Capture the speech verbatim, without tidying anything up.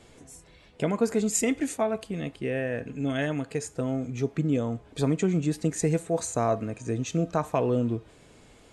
Que é uma coisa que a gente sempre fala aqui, né? Que é, não é uma questão de opinião. Principalmente hoje em dia isso tem que ser reforçado, né? Quer dizer, a gente não tá falando